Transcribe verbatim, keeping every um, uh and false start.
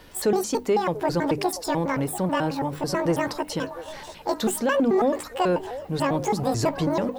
solliciter en posant des questions dans les sondages ou en faisant des entretiens. Tout cela nous montre que nous avons tous des opinions